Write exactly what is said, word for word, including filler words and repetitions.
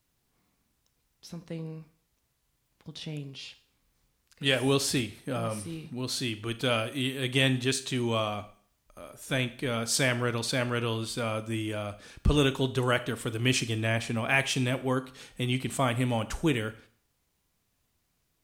something will change. Yeah, we'll see. Um, we'll see. We'll see. But uh, again, just to uh, uh, thank uh, Sam Riddle. Sam Riddle is uh, the uh, political director for the Michigan National Action Network, and you can find him on Twitter